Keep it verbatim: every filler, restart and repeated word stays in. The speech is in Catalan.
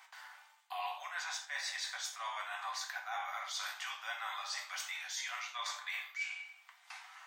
Algunes espècies que es troben en els cadàvers ajuden en les investigacions dels crims.